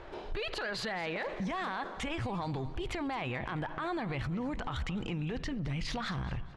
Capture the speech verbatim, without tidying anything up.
Pieter, zei je? Ja, tegelhandel Pieter Meijer aan de Anerweg Noord achttien in Lutten bij Slagharen.